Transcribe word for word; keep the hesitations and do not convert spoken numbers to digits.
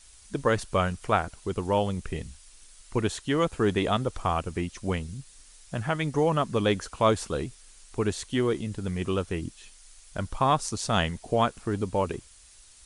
the breastbone flat with a rolling pin. Put a skewer through the under part of each wing, and having drawn up the legs closely, put a skewer into the middle of each, and pass the same quite through the body.